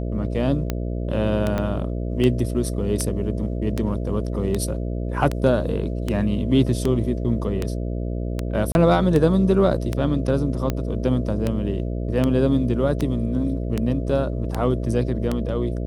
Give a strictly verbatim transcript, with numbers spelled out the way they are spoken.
مكان آه بيدي فلوس كويسة، بيدي, بيدي مرتبات كويسة، حتى يعني بيئة الشغل فيه تكون كويسة. آه فأنا بعمل ده من دلوقتي، فاهم؟ انت لازم تخطط قدام انت هتعمل ايه. بتعمل ده من دلوقتي، من ان انت بتحاول تذاكر جامد قوي